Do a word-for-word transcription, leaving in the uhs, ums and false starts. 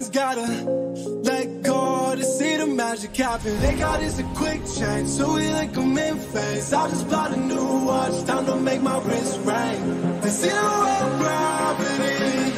Gotta let go to see the magic happen. They got is a quick change, so we like them in phase. I just bought a new watch, time to make my wrist ring. Zero gravity.